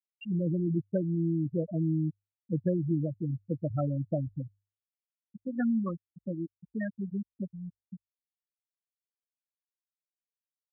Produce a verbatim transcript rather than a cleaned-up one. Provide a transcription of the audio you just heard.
możemy być pewni, że oni pełni za tym pokochają Państwa. Co dla miłości, powiedz, jak ludzie